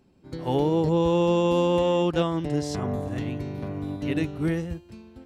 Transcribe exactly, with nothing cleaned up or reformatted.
Hold on to something, get a grip.